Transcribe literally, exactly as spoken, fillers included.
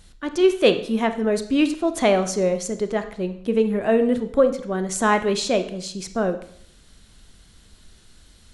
I do think you have the most beautiful tail, sir, said the duckling, giving her own little pointed one a sideways shake as she spoke.